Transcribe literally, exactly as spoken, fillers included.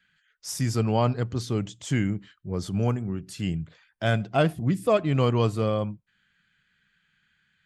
season one, episode two was morning routine. And I we thought, you know, it was um